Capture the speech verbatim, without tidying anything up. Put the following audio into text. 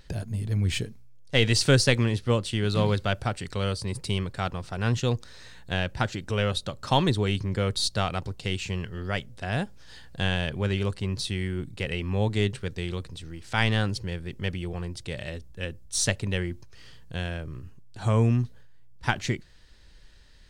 that need, and we should. Hey, this first segment is brought to you, as always, by Patrick Galeros and his team at Cardinal Financial. Uh, patrick galeros dot com is where you can go to start an application right there. Uh, whether you're looking to get a mortgage, whether you're looking to refinance, maybe maybe you're wanting to get a, a secondary um, home, Patrick